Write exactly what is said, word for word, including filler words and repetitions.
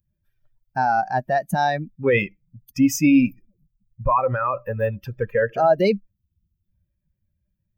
uh, at that time. Wait, D C bought him out and then took their character? Uh, they